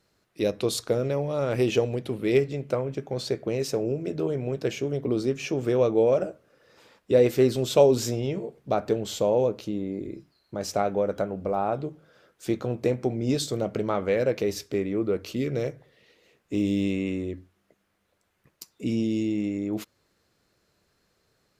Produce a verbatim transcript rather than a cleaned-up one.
E a Toscana é uma região muito verde, então, de consequência, úmido e muita chuva. Inclusive, choveu agora. E aí fez um solzinho, bateu um sol aqui, mas tá, agora tá nublado. Fica um tempo misto na primavera, que é esse período aqui, né? E, e o